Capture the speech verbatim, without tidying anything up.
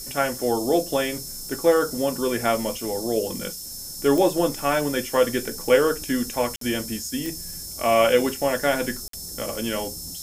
Time for role-playing, the cleric won't really have much of a role in this. There was one time when they tried to get the cleric to talk to the N P C, uh, at which point I kind of had to, uh, you know,